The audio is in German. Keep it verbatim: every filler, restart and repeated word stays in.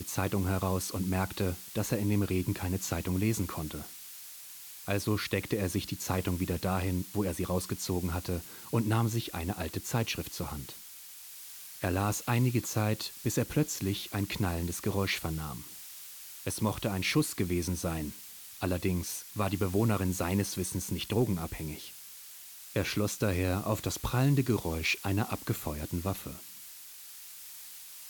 die Zeitung heraus und merkte, dass er in dem Regen keine Zeitung lesen konnte. Also steckte er sich die Zeitung wieder dahin, wo er sie rausgezogen hatte, und nahm sich eine alte Zeitschrift zur Hand. Er las einige Zeit, bis er plötzlich ein knallendes Geräusch vernahm. Es mochte ein Schuss gewesen sein, allerdings war die Bewohnerin seines Wissens nicht drogenabhängig. Er schloss daher auf das prallende Geräusch einer abgefeuerten Waffe.